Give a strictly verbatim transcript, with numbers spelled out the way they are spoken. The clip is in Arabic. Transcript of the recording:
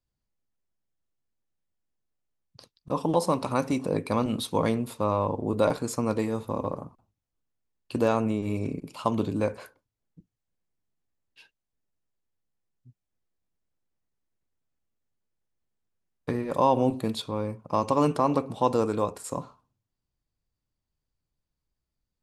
لا، خلصنا امتحاناتي ت- كمان اسبوعين ف وده اخر سنة ليا ف كده يعني. الحمد لله. إيه، اه ممكن شوية. اعتقد انت عندك محاضرة دلوقتي، صح؟